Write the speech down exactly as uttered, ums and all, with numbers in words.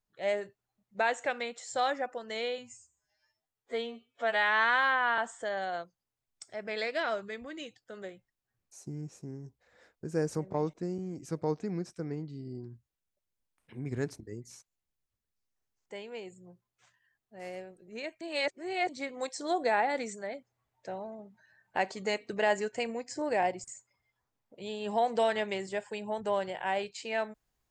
É basicamente só japonês. Tem praça. É bem legal, é bem bonito também. Sim, sim. Pois é, São É Paulo bem... tem. São Paulo tem muito também de imigrantes negros. Tem mesmo. É, e tem esse de muitos lugares, né? Então, aqui dentro do Brasil tem muitos lugares. Em Rondônia mesmo, já fui em Rondônia. Aí tinha